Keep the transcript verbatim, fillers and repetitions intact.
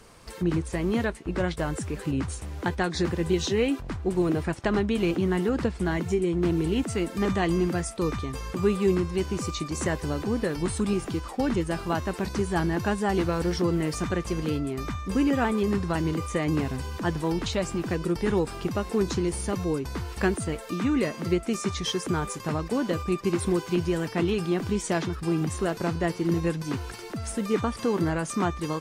милиционеров и гражданских лиц, а также грабежей, угонов автомобилей и налетов на отделение милиции на Дальнем Востоке. В июне две тысячи десятого года в Уссурийске в ходе захвата партизаны оказали вооруженное сопротивление. Были ранены два милиционера, а два участника группировки покончили с собой. В конце июля две тысячи шестнадцатого года при пересмотре дела коллегия присяжных вынесла оправдательный вердикт. В суде повторно рассматривал